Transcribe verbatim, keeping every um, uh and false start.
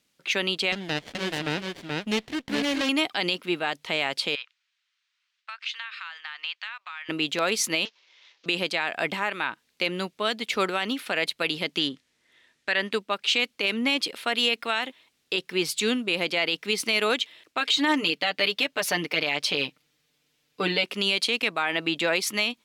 પક્ષોની જેમ નેતૃત્વને લઈને અનેક વિવાદ થયા છે. પક્ષના હાલના નેતા બાર્નબી જોયસને બે હજાર અઢારમાં તેમનું પદ છોડવાની ફરજ પડી હતી, પરંતુ પક્ષે તેમને જ ફરી એકવાર એકવીસ જૂન બે હજાર એકવીસને રોજ પક્ષના નેતા તરીકે પસંદ કર્યા છે. ઉલ્લેખનીય છે કે બાર્નબી જોયસને